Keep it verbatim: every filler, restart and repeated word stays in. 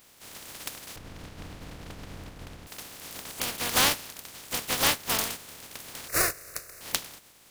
Saved your life. Saved your life, Polly.